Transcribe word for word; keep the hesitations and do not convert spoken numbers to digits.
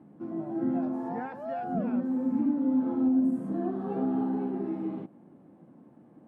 Yes, yes, yes, yes.